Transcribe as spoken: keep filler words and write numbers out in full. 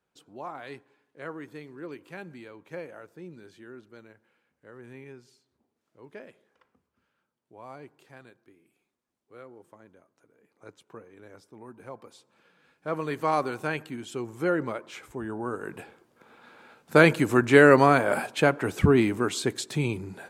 That's why everything really can be okay. Our theme this year has been everything is okay. Why can it be? Well, we'll find out today. Let's pray and ask the Lord to help us. Heavenly Father, thank you so very much for your word. Thank you for Jeremiah chapter three, verse sixteen.